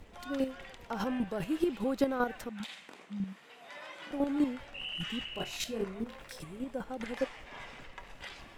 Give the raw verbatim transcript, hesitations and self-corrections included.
अहं बहिः भोजनार्थं करोमि इति पश्यन् खेदः भवति।